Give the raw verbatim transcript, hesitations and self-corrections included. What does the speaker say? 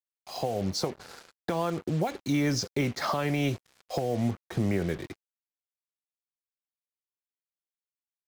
home. So, Dawn, what is a tiny home community?